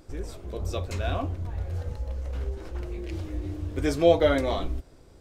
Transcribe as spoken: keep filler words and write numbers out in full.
This pops up and down. But there's more going on.